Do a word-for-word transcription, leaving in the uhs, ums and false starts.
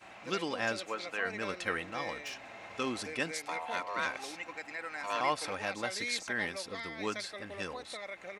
Little as was their military knowledge, those against them had less. They also had less experience of the woods and hills.